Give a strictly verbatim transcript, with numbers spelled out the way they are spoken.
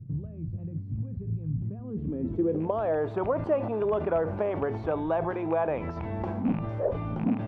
lace and exquisite embellishments to admire, so we're taking a look at our favorite celebrity weddings.